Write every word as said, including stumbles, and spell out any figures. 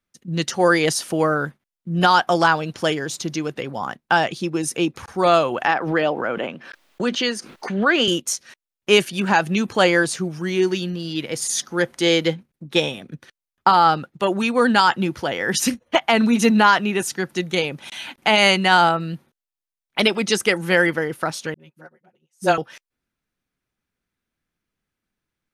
notorious for not allowing players to do what they want. Uh, he was a pro at railroading, which is great if you have new players who really need a scripted game. Um, but we were not new players, and we did not need a scripted game. And um, and it would just get very, very frustrating for everybody. So